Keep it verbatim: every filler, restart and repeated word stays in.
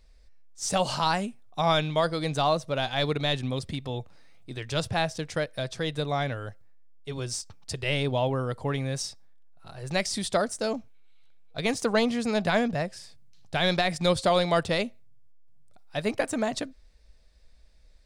sell high on Marco Gonzalez, but I, I would imagine most people either just passed their tra- uh, trade deadline or it was today while we're recording this. Uh, his next two starts, though, against the Rangers and the Diamondbacks. Diamondbacks, no Starling Marte. I think that's a matchup